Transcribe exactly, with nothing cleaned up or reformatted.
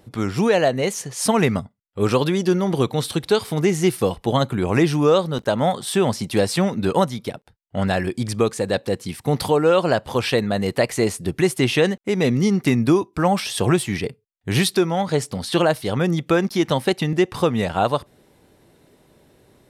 On peut jouer à la N E S sans les mains. Aujourd'hui, de nombreux constructeurs font des efforts pour inclure les joueurs, notamment ceux en situation de handicap. On a le Xbox Adaptative Controller, la prochaine manette Access de PlayStation et même Nintendo planche sur le sujet. Justement, restons sur la firme Nippon qui est en fait une des premières à avoir